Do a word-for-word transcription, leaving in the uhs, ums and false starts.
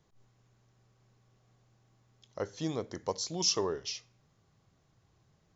афина ты подслушиваешь